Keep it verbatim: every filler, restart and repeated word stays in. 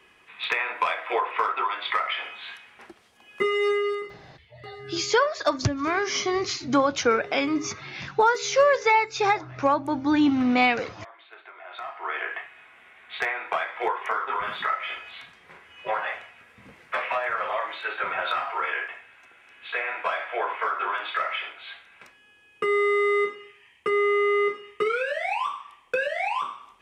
Stand by for further instructions. He thought of the merchant's daughter and was sure that she had probably married. Alarm system has operated. Stand by for further instructions. Warning. The fire alarm system has operated. Stand by for further instructions.